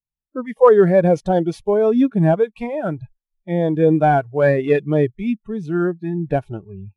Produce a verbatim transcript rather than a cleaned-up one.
For before your head has time to spoil, you can have it canned, and in that way it may be preserved indefinitely.